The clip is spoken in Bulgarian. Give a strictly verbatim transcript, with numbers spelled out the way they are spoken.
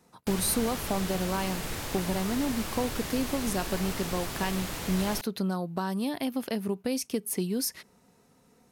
Урсула фон дер Лайен. По време на обиколката и в Западните Балкани. Мястото на Албания е в Европейският съюз